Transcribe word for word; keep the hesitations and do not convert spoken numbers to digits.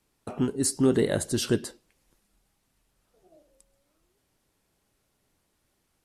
Ist nur der erste Schritt.